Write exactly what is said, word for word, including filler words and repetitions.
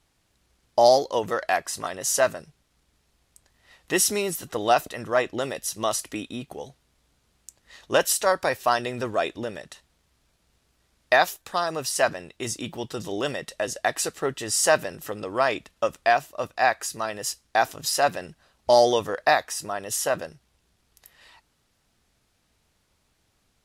all over x minus seven. This means that the left and right limits must be equal. Let's start by finding the right limit. F prime of seven is equal to the limit as x approaches seven from the right of f of x minus f of seven all over x minus seven.